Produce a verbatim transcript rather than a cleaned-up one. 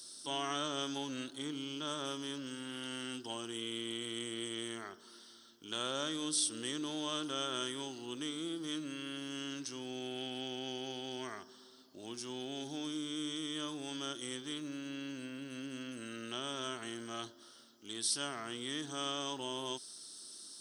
طعام إلا من ضريع لا يسمن ولا يغني من جوع وجوه يومئذ ناعمة لسعيها راضية